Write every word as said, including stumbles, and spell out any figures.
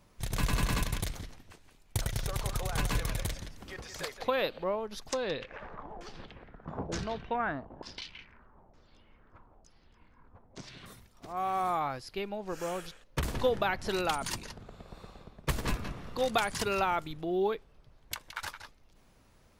Circle collapse imminent. Get to safety. Quit, bro. Just quit. There's no point. Ah, it's game over, bro. Just go back to the lobby. Go back to the lobby, boy.